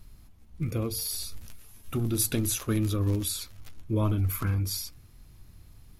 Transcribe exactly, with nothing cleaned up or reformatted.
Thus, two distinct strains arose, one in France.